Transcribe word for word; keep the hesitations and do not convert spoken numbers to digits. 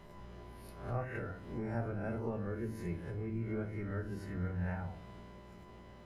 Doctor, we have a medical emergency and we need you at the emergency room now.